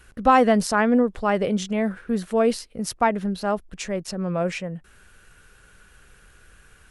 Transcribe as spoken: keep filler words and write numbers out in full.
Goodbye then, Simon, replied the engineer, whose voice, in spite of himself, betrayed some emotion.